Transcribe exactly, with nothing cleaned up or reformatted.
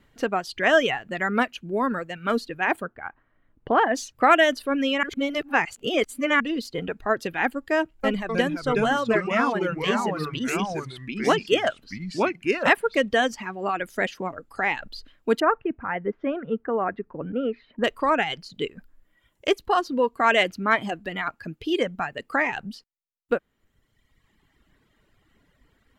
of Australia that are much warmer than most of Africa. Plus, crawdads from the United West it's introduced into parts of Africa and have done so well they're now an invasive species. What gives? What gives? Africa does have a lot of freshwater crabs, which occupy the same ecological niche that crawdads do. It's possible crawdads might have been outcompeted by the crabs,